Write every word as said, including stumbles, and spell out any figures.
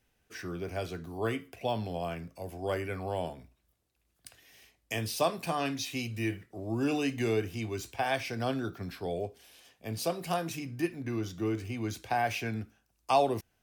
Scripture that has a great plumb line of right and wrong. And sometimes he did really good. He was passion under control. And sometimes he didn't do as good. He was passion out of